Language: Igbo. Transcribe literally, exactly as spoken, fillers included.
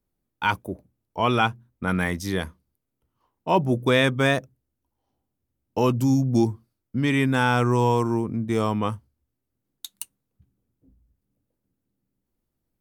akụ ọla na Naịjirịa. Ọ bụkwa ebe ọdụ ụgbọ mmiri na-arụ ọrụ ndị ọma.